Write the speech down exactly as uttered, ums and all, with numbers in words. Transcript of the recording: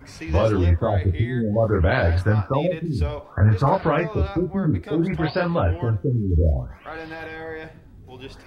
See this lip right here? Leather bags, then needed, so and it's all priced with fifty percent less than right in that area. We'll just